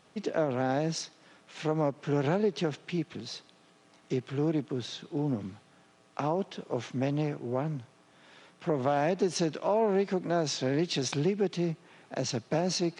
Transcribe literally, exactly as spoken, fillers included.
it arise from a plurality of peoples, e pluribus unum, out of many one, provided that all recognize religious liberty as a basic